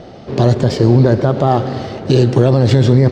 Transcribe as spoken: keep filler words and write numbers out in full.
para esta segunda etapa del programa Naciones Unidas